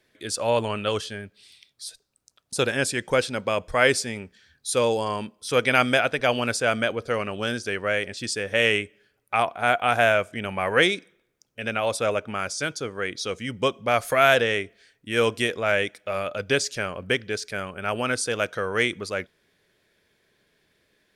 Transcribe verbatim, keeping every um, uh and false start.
It's all on Notion. So to answer your question about pricing, so um, so again, I met. I think I want to say I met with her on a Wednesday, right? And she said, "Hey, I I have you know my rate, and then I also have like my incentive rate. So if you book by Friday, you'll get like uh, a discount, a big discount." And I want to say like her rate was like